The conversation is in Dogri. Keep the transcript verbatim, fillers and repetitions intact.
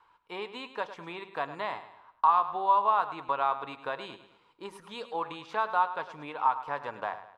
एह्दी कश्मीर कन्नै आबोहवा दी बराबरी करी इसगी ओडिशा दा कश्मीर आखेआ जंदा ऐ।